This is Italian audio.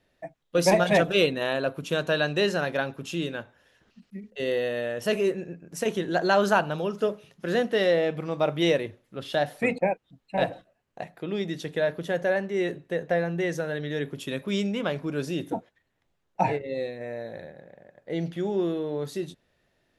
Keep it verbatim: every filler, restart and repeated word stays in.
Poi si Beh, mangia certo. bene, eh, la cucina thailandese è una gran cucina. E sai che, sai che la, la osanna molto... Presente Bruno Barbieri, lo chef? Sì, certo, Eh, certo. ecco, lui dice che la cucina thailandi- te- thailandese è una delle migliori cucine, quindi mi ha incuriosito. Ah, E, e in più, sì,